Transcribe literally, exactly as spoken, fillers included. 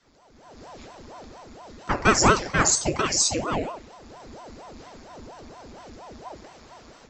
Показать маску красивую.